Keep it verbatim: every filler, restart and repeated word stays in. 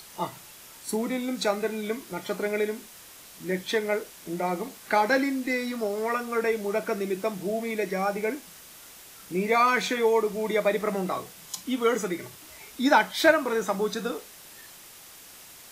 ആ സൂര്യനിലും ചന്ദ്രനിലും നക്ഷത്രങ്ങളിലും ലക്ഷ്യങ്ങൾ ഉണ്ടാകും. കടലിന്റെയും ഓളങ്ങളുടെയും മുഴക്ക നിമിത്തം ഭൂമിയിലെ ജാതികൾ നിരാശയോടുകൂടിയ പരിഭ്രമം ഉണ്ടാകും. ഈ വേർഡ് ശ്രദ്ധിക്കണം. ഇത് അക്ഷരം പ്രതി സംഭവിച്ചത്